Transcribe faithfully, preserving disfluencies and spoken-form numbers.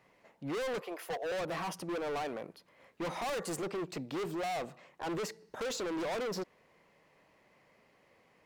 You're looking for, oh, there has to be an alignment. Your heart is looking to give love, and this person in the audience is